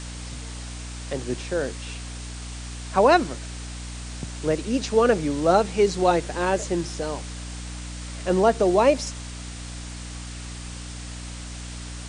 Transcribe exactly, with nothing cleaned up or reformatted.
and the church. However, let each one of you love his wife as himself, and let the wife's